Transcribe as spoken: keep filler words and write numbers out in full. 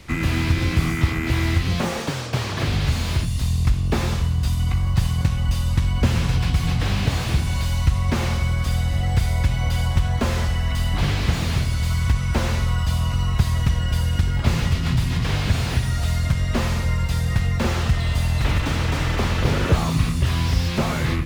Rammstein.